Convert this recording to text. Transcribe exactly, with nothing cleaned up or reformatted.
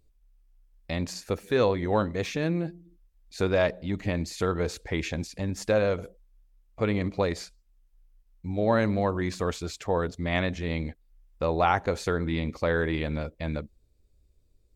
and fulfill your mission so that you can service patients instead of putting in place more and more resources towards managing the lack of certainty and clarity and the and the